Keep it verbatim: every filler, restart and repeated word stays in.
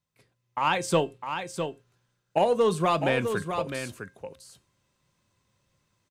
I so I so all those Rob all Manfred those Rob quotes. Manfred quotes.